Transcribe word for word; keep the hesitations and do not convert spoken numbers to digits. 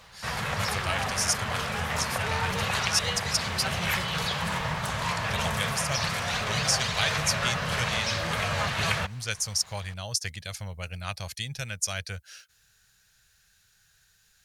Dadurch, dass es gemacht wird, dass ich viele andere das ganz, ganz groß erfolgt. Dann auch gerne Zeit, ein bisschen weiterzugehen über den, äh, über den Umsetzungscall hinaus. Der geht einfach mal bei Renate auf die Internetseite